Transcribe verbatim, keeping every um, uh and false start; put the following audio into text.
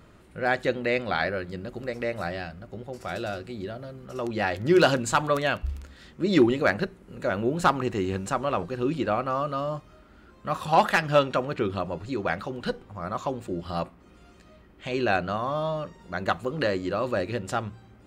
Ra chân đen lại rồi nhìn nó cũng đen đen lại à, nó cũng không phải là cái gì đó nó, nó lâu dài như là hình xăm đâu nha. Ví dụ như các bạn thích, các bạn muốn xăm thì thì hình xăm nó là một cái thứ gì đó nó nó nó khó khăn hơn trong cái trường hợp mà ví dụ bạn không thích hoặc nó không phù hợp, hay là nó bạn gặp vấn đề gì đó về cái hình xăm